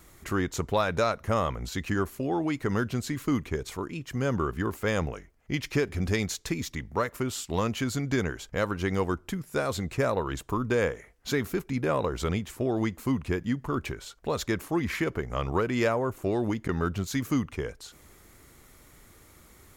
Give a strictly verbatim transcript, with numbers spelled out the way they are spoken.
Patriot Supply dot com and secure four-week emergency food kits for each member of your family. Each kit contains tasty breakfasts, lunches, and dinners, averaging over two thousand calories per day. Save fifty dollars on each four-week food kit you purchase. Plus, get free shipping on Ready Hour four-week emergency food kits.